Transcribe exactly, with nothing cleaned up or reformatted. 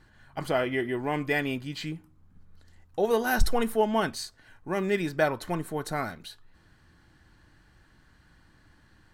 I'm sorry, your, your Rum, Danny, and Geechee. Over the last twenty-four months, Rum Nitty has battled twenty-four times.